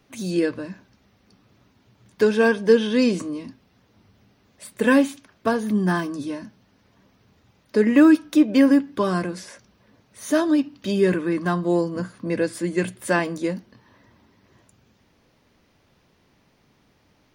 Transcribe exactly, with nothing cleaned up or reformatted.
Евы, то жажда жизни, страсть познания, то легкий белый парус, самый первый на волнах миросозерцанья.